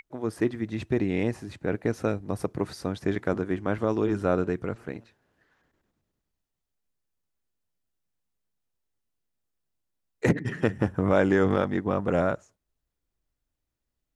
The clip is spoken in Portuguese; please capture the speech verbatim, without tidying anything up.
com você, dividir experiências. Espero que essa nossa profissão esteja cada vez mais valorizada daí pra frente. Valeu, meu amigo. Um abraço.